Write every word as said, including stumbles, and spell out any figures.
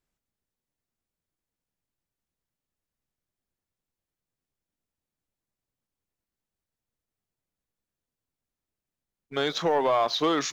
没错吧？所以说。